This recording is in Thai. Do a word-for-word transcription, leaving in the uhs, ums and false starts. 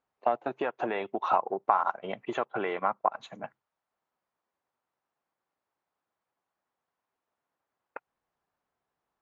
ถ้าถ้าเทียบทะเลภูเขาป่าอะไรเงี้ยพี่ชอบทะเลมากกว่าใช่ไหม